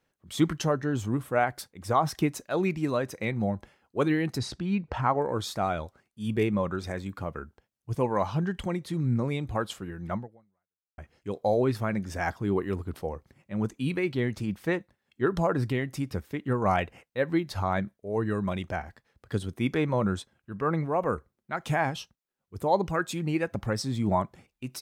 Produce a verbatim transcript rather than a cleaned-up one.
From superchargers, roof racks, exhaust kits, L E D lights, and more, whether you're into speed, power, or style, eBay Motors has you covered. With over one hundred twenty-two million parts for your number one ride, you'll always find exactly what you're looking for. And with eBay Guaranteed Fit, your part is guaranteed to fit your ride every time or your money back. Because with eBay Motors, you're burning rubber, not cash. With all the parts you need at the prices you want, it's